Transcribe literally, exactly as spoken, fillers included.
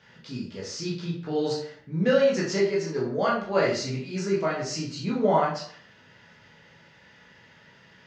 SeatGeek, yes, SeatGeek pulls millions of tickets into one place so you can easily find the seats you want